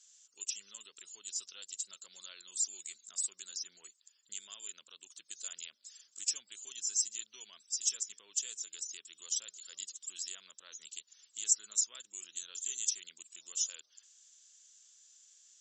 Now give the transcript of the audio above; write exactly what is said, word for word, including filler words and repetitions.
Очень много приходится тратить на коммунальные услуги, особенно зимой. Немало и на продукты питания. Причем приходится сидеть дома. Сейчас не получается гостей приглашать и ходить к друзьям на праздники. Если на свадьбу или день рождения чего-нибудь приглашают,